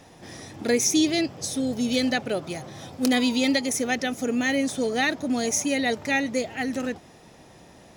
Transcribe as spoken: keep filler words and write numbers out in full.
reciben su vivienda propia, una vivienda que se va a transformar en su hogar, como decía el alcalde Aldo Retana.